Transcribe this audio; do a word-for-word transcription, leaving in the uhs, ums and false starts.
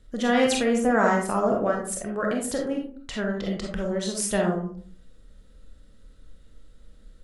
The giants raised their eyes all at once and were instantly turned into pillars of stone.